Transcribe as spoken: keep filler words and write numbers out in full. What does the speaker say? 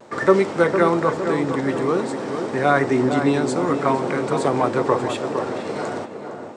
Academic background of the individuals, they are either engineers or accountants or some other profession.